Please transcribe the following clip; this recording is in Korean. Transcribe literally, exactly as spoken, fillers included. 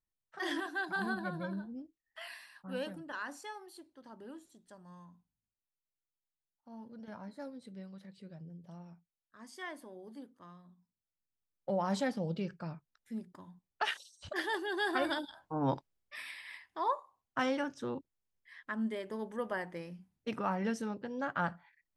아닌데, 맹? 왜? 아시아. 근데 아시아 음식도 다 매울 수 있잖아. 아, 근데 아시아 음식 매운 거 잘 기억이 안 난다. 아시아에서 어딜까? 어, 아시아에서 어디일까? 그니까. 알려줘. 어? 알려줘. 안 돼. 너가 물어봐야 돼. 이거 알려주면 끝나? 아,